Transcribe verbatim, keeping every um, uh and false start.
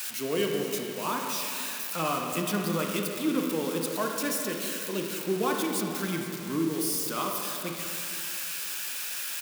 enjoyable to watch. Um, in terms of like, it's beautiful, it's artistic, but like, we're watching some pretty brutal stuff. Like,